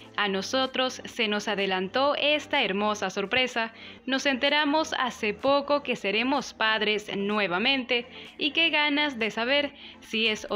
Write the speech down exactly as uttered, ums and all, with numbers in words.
A nosotros se nos adelantó esta hermosa sorpresa. Nos enteramos hace poco que seremos padres nuevamente y qué ganas de saber si es